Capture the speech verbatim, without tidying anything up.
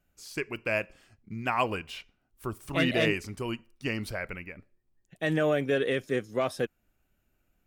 sit with that knowledge for three and, days and, until games happen again. And knowing that if, if Russ had